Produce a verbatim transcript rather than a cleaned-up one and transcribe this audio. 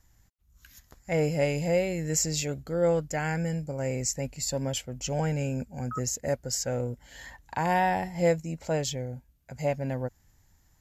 Hey, hey, hey, this is your girl, Diamond Blaze. Thank you so much for joining on this episode. I have the pleasure of having a